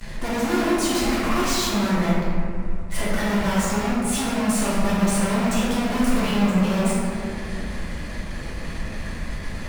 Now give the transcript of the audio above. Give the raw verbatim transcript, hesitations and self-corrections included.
There is no answer to that question, Arlen, said Clement Austin, seating himself by her side, taking both her hands in his.